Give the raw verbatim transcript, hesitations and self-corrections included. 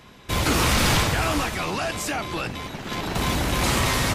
Down like a Led Zeppelin!